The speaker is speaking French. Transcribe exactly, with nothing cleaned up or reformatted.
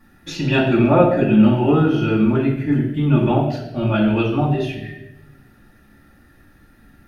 Si bien que moi que de nombreuses molécules innovantes ont malheureusement déçu.